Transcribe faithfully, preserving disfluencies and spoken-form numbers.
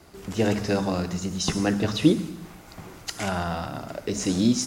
directeur des éditions Malpertuis, euh, essayiste.